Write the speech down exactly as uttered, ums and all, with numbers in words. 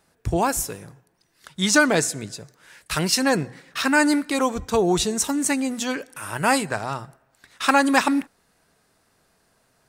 보았어요. 이 절 말씀이죠. 당신은 하나님께로부터 오신 선생인 줄 아나이다. 하나님의 함